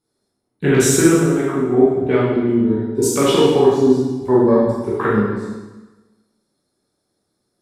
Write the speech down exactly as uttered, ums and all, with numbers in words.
In a cinematic walk-down maneuver, the Special Forces overwhelmed the criminals.